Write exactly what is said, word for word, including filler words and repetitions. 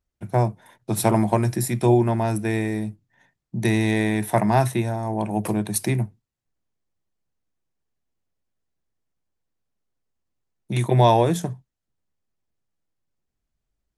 mercado. Entonces a lo mejor necesito uno más de, de farmacia o algo por el estilo. ¿Y cómo hago eso?